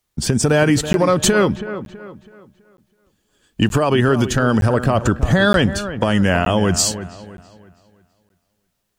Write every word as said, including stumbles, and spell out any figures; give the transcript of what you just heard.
Cincinnati's Q one oh two. You've probably heard the term helicopter parent by now. It's